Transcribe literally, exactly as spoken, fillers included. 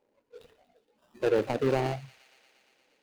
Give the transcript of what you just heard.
你哋快啲啦